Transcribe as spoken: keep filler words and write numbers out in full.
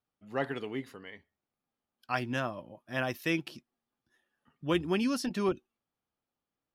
record of the week for me. I know. And I think when when you listen to it